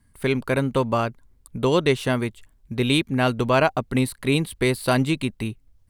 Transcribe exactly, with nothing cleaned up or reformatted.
Film ਕਰਨ ਤੋਂ ਬਾਅਦ ਦੋ ਦੇਸ਼ਾਂ ਵਿੱਚ ਦਿਲੀਪ ਨਾਲ ਦੁਬਾਰਾ ਆਪਣੀ ਸਕਰੀਨ ਸਪੇਸ ਸਾਂਝੀ ਕੀਤੀ।